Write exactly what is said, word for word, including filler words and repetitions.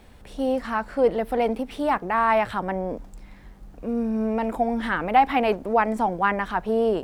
พี่คะคือ reference ที่พี่อยากได้อะค่ะมันมันคงหาไม่ได้ภายในวันสองวันนะคะพี่